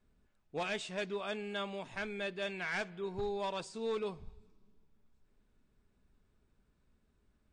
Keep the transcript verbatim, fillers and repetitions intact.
وأشهد أن محمدًا عبده ورسوله